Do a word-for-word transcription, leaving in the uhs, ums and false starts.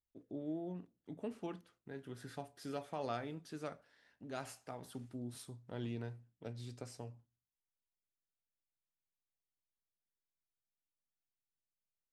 o, o conforto, né? De você só precisar falar e não precisar gastar o seu pulso ali, né? Na digitação.